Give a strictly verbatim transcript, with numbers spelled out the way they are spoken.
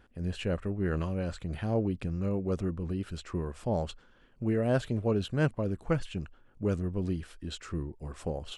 In this chapter, we are not asking how we can know whether a belief is true or false. We are asking what is meant by the question whether a belief is true or false.